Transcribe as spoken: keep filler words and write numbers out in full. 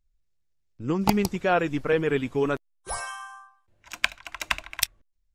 Non dimenticare di premere l'icona